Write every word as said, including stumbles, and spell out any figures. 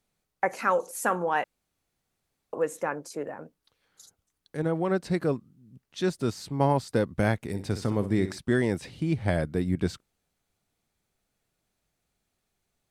account somewhat what was done to them. And I want to take a just a small step back into some of the experience he had that you described.